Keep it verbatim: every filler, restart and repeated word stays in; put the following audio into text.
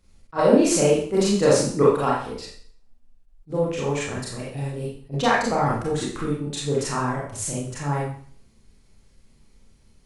I only say that it doesn't look like it." Lord George went away early, and Jack De Baron thought it prudent to retire at the same time.